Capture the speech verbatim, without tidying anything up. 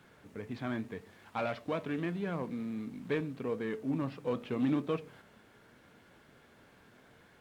Precisamente a las cuatro y media, dentro de unos ocho minutos,